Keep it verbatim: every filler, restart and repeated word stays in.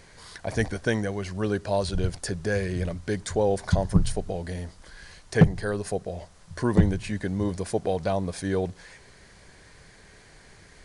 I think the thing that was really positive today in a Big twelve conference football game, taking care of the football, proving that you can move the football down the field